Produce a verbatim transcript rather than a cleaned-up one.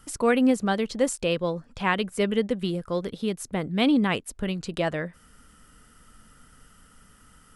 Escorting his mother to the stable, Tad exhibited the vehicle that he had spent many nights putting together.